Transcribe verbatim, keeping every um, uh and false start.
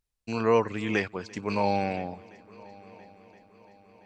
Un olor horrible después, tipo no